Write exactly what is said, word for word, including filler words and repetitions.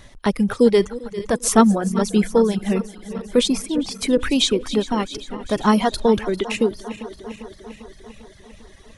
I concluded that someone must be fooling her, for she seemed to appreciate the fact that I had told her the truth.